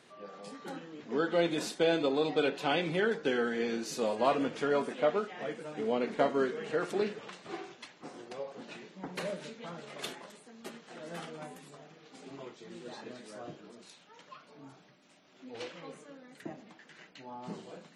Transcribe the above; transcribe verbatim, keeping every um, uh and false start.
We're going to spend a little bit of time here. There is a lot of material to cover. We want to cover it carefully.